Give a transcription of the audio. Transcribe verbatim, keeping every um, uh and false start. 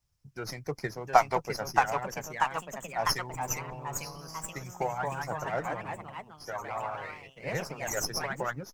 Yo siento que eso tanto pues hacía hace unos cinco años atrás, ¿no? Se hablaba de eso, y hace cinco años